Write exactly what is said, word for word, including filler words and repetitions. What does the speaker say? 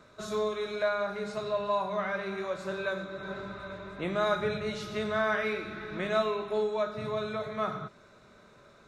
رسول الله صلى الله عليه وسلم لما في الاجتماع من القوة واللحمة.